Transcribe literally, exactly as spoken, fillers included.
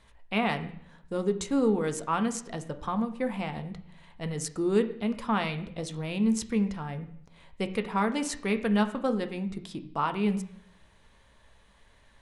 And though the two were as honest as the palm of your hand, and as good and kind as rain in springtime, they could hardly scrape enough of a living to keep body and